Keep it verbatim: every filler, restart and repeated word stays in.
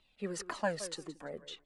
He was close to the bridge.